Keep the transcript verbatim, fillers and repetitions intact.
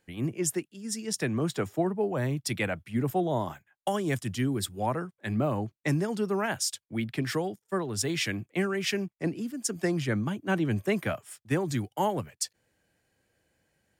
is the easiest and most affordable way to get a beautiful lawn. All you have to do is water and mow, and they'll do the rest. Weed control, fertilization, aeration, and even some things you might not even think of. They'll do all of it.